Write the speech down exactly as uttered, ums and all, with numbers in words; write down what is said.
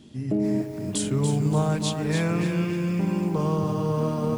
Too much in love.